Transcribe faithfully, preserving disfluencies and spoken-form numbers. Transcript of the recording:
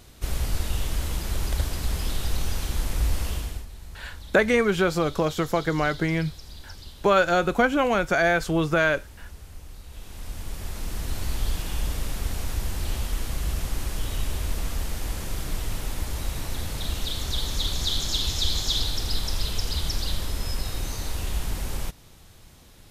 That game is just a clusterfuck in my opinion. But uh, the question I wanted to ask was that